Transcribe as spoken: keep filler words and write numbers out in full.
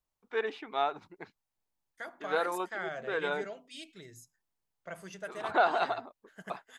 superestimado. Capaz, Tiveram outros cara. Ele melhores. virou um picles pra fugir da terapia.